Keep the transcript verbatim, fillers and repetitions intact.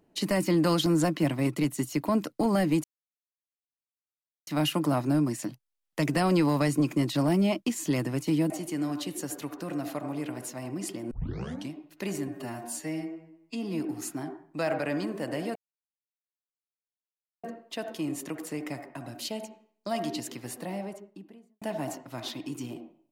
Читатель должен за первые тридцать секунд уловить вашу главную мысль. Тогда у него возникнет желание исследовать ее. Хотите научиться структурно формулировать свои мысли в презентации или устно? Барбара Минта дает четкие инструкции, как обобщать, логически выстраивать и презентовать ваши идеи.